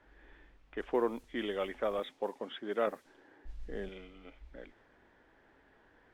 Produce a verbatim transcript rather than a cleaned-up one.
que fueron ilegalizadas por considerar el, el